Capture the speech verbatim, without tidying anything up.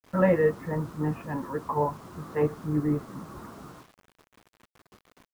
Related transmission recalls for safety reasons.